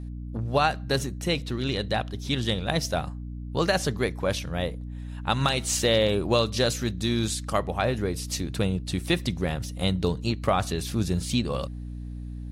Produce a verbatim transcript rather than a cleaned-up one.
what does it take to really adapt the ketogenic lifestyle? Well, that's a great question, right? I might say, well, just reduce carbohydrates to twenty to fifty grams and don't eat processed foods and seed oil.